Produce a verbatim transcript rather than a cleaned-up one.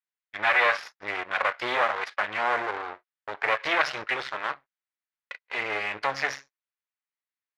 en áreas de narrativa o español o, o creativas incluso, ¿no? Eh, entonces,